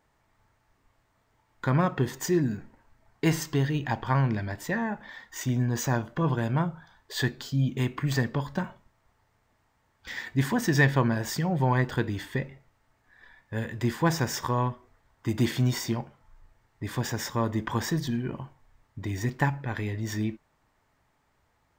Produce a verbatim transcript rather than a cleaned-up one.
Comment peuvent-ils espérer apprendre la matière s'ils ne savent pas vraiment ce qui est plus important? Des fois, ces informations vont être des faits. Euh, des fois, ça sera des définitions. Des fois, ça sera des procédures, des étapes à réaliser.